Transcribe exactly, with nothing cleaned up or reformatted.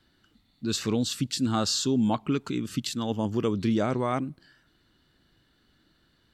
Dus voor ons fietsen gaat zo makkelijk. We fietsen al van voordat we drie jaar waren.